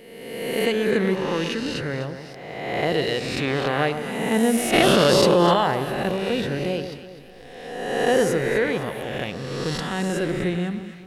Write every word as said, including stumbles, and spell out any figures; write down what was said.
that you can record your material, edit it to your liking, and then sample it to live at a later date. That is a very helpful thing when time is at a premium.